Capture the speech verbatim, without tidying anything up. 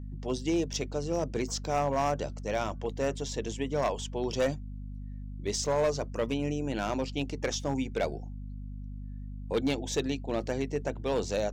později překazila britská vláda, která poté, co se dozvěděla o vzpouře, vyslala za provinilými námořníky trestnou výpravu. Hodně usedlíků na Tahiti tak bylo zajat